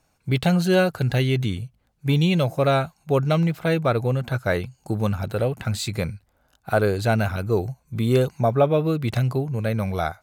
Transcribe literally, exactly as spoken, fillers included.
बिथांजोआ खोन्थायो दि बिनि नखरा बदनामनिफ्राय बारग'नो थाखाय गुबुन हादोराव थांसिगोन आरो जानो हागौ बियो माब्लाबाबो बिथांखौ नुनाय नंला।